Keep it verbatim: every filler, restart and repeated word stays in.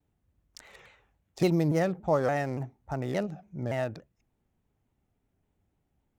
Till min hjälp har jag en panel med